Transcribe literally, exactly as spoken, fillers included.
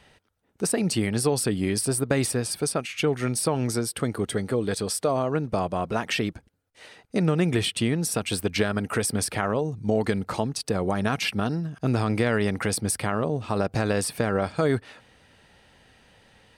The same tune is also used as the basis for such children's songs as Twinkle Twinkle Little Star and Baa Baa Black Sheep. In non-English tunes such as the German Christmas carol, Morgen kommt der Weihnachtsmann, and the Hungarian Christmas carol, Halle Pelles Fera Ho,